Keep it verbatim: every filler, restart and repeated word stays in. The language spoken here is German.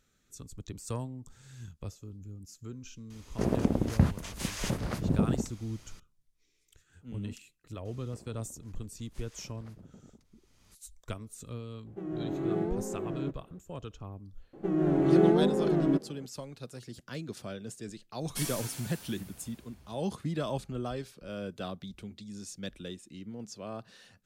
uns mit dem Song, was würden wir uns wünschen, kommt der wieder oder ist eigentlich gar nicht so gut. Mhm. Und ich glaube, dass wir das im Prinzip jetzt schon ganz, äh, würde ich sagen, passabel beantwortet haben. Ich habe noch eine Sache, die mir zu dem Song tatsächlich eingefallen ist, der sich auch wieder aufs Medley bezieht und auch wieder auf eine Live-Darbietung dieses Medleys eben. Und zwar